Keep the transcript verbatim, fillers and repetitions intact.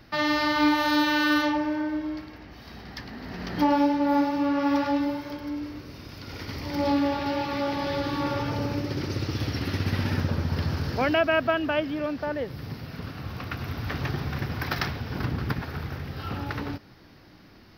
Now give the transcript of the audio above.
Honda पैपन बाईस zero उनतालीस।